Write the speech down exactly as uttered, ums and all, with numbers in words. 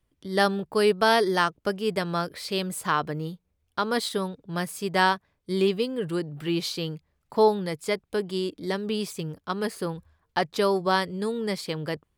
ꯂꯝ ꯀꯣꯏꯕ ꯂꯥꯛꯄꯒꯤꯗꯃꯛ ꯁꯦꯝ ꯁꯥꯕꯅꯤ ꯑꯃꯁꯨꯡ ꯃꯁꯤꯗ ꯂꯤꯚꯤꯡ ꯔꯨꯠ ꯕ꯭ꯔꯤꯖꯁꯤꯡ, ꯈꯣꯡꯅ ꯆꯠꯄꯒꯤ ꯂꯝꯕꯤꯁꯤꯡ ꯑꯃꯁꯨꯡ ꯑꯆꯧꯕ ꯅꯨꯡꯅ ꯁꯦꯝꯒꯠ